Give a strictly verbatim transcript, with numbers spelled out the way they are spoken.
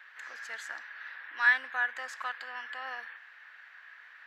వచ్చారు సార్. మా ఆయన పరదేశ కొట్టడంతో